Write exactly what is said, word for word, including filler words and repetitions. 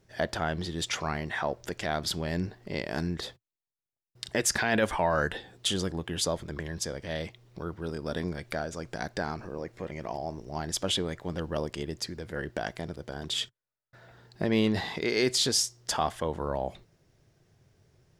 at times to just try and help the Cavs win. And it's kind of hard to just like look yourself in the mirror and say like, hey, we're really letting like guys like that down who are like putting it all on the line, especially like when they're relegated to the very back end of the bench. I mean, it's just tough overall.